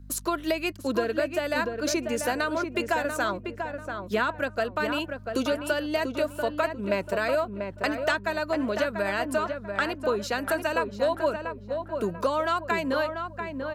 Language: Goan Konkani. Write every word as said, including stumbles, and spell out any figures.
कुस्कूट लेगीत उदरगत जाल्या कशी दिसना म्हूण पिकार आसां हांव. ह्या प्रकल्पांनी तुज्यो चल्ल्यात त्यो फकत मेथरायो आनी ताका लागून म्हज्या वेळाचो आनी पयशांचो जाला गोबोर. तूं गंवडो काय न्हय?